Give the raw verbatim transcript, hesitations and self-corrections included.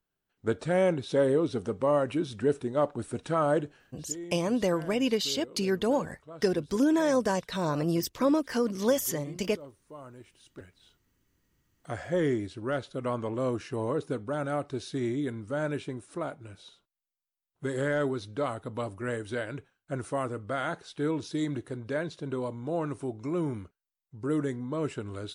The tanned sails of the barges drifting up with the tide. And they're ready to ship to your door. Go to Blue Nile dot com and use promo code LISTEN to get... varnished spirits. A haze rested on the low shores that ran out to sea in vanishing flatness. The air was dark above Gravesend, and farther back still seemed condensed into a mournful gloom, brooding motionless